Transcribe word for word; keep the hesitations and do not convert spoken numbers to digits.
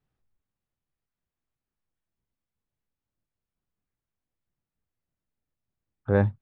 Oke.